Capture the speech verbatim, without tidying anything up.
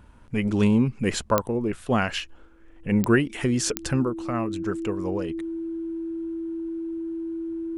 They gleam, they sparkle, they flash, and great heavy September clouds drift over the lake.